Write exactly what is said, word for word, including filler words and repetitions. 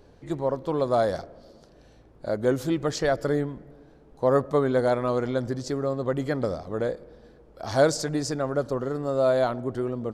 ക്ക് പുറത്തുള്ളതായ ഗൾഫിൽ പക്ഷേ അത്രയും കുഴപ്പമില്ല. കാരണം അവരെല്ലാം തിരിച്ചിവിടെ വന്ന് പഠിക്കേണ്ടതാണ്. അവിടെ ഹയർ സ്റ്റഡീസിന് അവിടെ തുടരുന്നതായ ആൺകുട്ടികളും